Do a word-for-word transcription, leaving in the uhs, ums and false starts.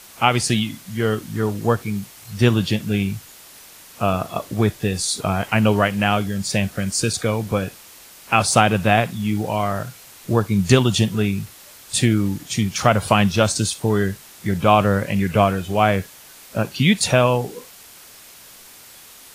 obviously you're you're working diligently uh, with this. Uh, I know right now you're in San Francisco, but outside of that, you are working diligently to to try to find justice for your daughter and your daughter's wife. Uh, can you tell